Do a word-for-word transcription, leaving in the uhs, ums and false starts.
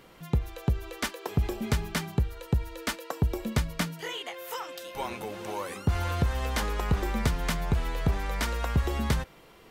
Play that funky Bongo Boy.